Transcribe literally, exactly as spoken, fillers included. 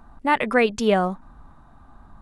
Not a great deal.